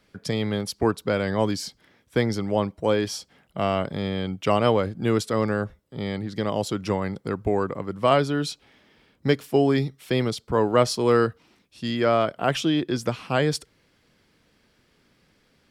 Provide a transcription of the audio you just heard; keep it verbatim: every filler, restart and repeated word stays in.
entertainment, sports betting, all these things in one place. Uh, and John Elway, newest owner, and he's going to also join their board of advisors. Mick Foley, famous pro wrestler. He uh, actually is the highest